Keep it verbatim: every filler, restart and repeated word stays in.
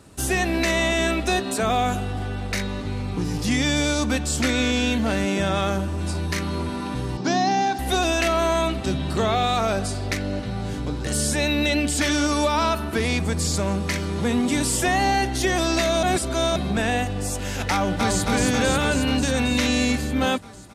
Sitting in the dark with you between my arms, barefoot on the grass, we're listening to our favorite song. When you said your love's a mess, I whispered underneath my